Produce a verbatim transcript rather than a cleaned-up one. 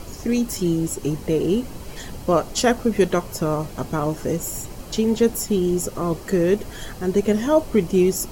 three teas a day, but check with your doctor about this. Ginger teas are good and they can help reduce